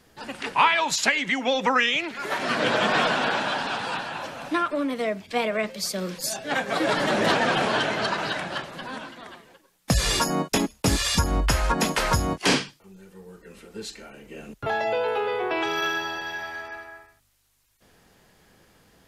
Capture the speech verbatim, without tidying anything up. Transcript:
I'll save you, Wolverine. Not one of their better episodes. I'm never working for this guy again.